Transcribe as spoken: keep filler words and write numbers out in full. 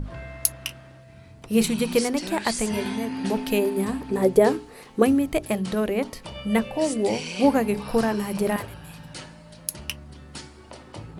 Gĩcunjĩ kĩnene kĩa ateng'eri mo Kenya na nja maimĩte Eldoret na koguo gũgagĩkũra na njĩra nene.